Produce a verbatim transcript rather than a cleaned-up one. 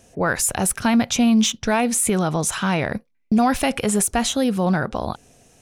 worse as climate change drives sea levels higher. Norfolk is especially vulnerable.